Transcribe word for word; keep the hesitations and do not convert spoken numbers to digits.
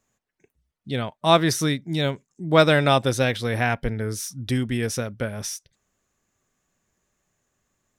you know, obviously, you know, whether or not this actually happened is dubious at best.